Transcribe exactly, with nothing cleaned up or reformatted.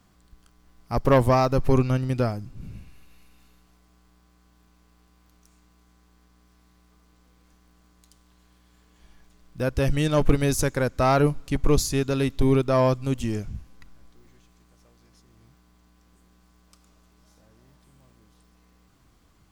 Aprovada por unanimidade. Determina ao primeiro secretário que proceda a leitura da ordem do dia.